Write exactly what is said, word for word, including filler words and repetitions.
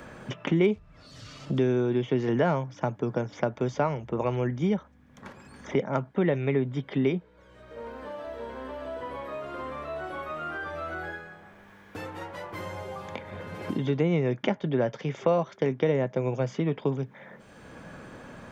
clé de, de ce Zelda, hein. C'est un peu comme ça, un peu ça, on peut vraiment le dire. C'est un peu la mélodie clé. Je donne une carte de la Triforce telle qu'elle est incompréhensible de trouver.